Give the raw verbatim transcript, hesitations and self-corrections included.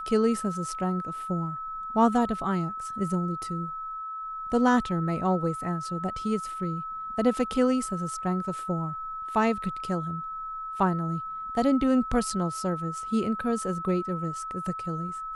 Achilles has a strength of four, while that of Ajax is only two. The latter may always answer that he is free, that if Achilles has a strength of four, five could kill him. Finally, that in doing personal service he incurs as great a risk as Achilles.